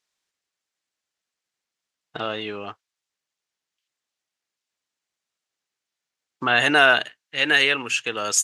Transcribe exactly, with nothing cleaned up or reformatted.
أيوه. ما هنا هنا هي المشكلة يا اسطى.